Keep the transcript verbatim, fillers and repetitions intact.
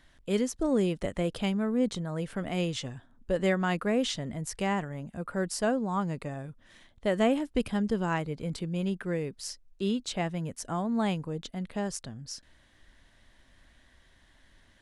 It is believed that they came originally from Asia, but their migration and scattering occurred so long ago that they have become divided into many groups, each having its own language and customs.